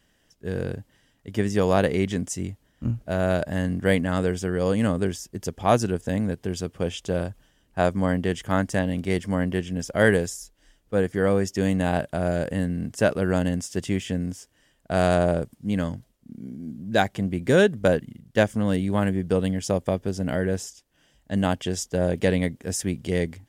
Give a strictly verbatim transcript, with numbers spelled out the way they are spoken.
uh, it gives you a lot of agency. Mm. Uh, and right now there's a real, you know, there's it's a positive thing that there's a push to have more Indig content, engage more Indigenous artists. But if you're always doing that uh, in settler-run institutions, uh, you know, that can be good, but definitely you want to be building yourself up as an artist and not just uh, getting a, a sweet gig